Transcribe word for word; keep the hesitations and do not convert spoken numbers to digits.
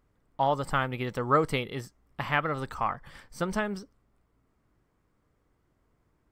all the time to get it to rotate is a habit of the car. Sometimes